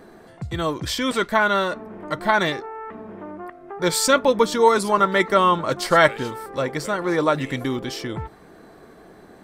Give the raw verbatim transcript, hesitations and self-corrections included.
You know, shoes are kind of are kind of they're simple, but you always want to make them attractive. Like, it's not really a lot you can do with the shoe.